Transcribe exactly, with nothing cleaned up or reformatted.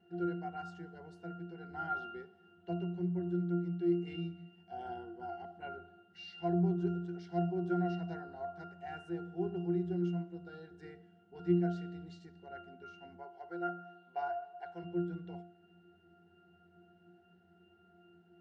ভিতরে বা রাষ্ট্রীয় ব্যবস্থার ভিতরে না আসবে ততক্ষণ পর্যন্ত কিন্তু এই আপনার সর্ব সর্বজনসাধারণ অর্থাৎ অ্যাজ এ হোল হরিজন সম্প্রদায়ের যে অধিকার সেটি নিশ্চিত করা কিন্তু সম্ভব হবে না বা এখন পর্যন্ত